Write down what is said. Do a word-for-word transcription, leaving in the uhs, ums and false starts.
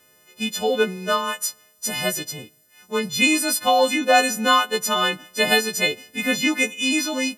He told them not to hesitate. When Jesus calls you, that is not the time to hesitate, because you can easily